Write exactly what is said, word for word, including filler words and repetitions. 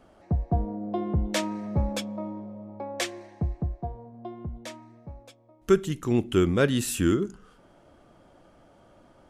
Petit conte malicieux.